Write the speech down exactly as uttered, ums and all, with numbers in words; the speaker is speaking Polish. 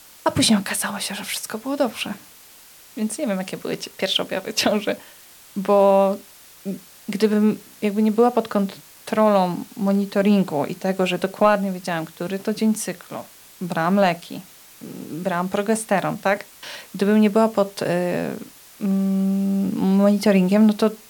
A później okazało się, że wszystko było dobrze. Więc nie wiem, jakie były pierwsze objawy ciąży. Bo gdybym jakby nie była pod kontrolą monitoringu i tego, że dokładnie wiedziałam, który to dzień cyklu, brałam leki, brałam progesteron, tak? Gdybym nie była pod y, mm, monitoringiem, no to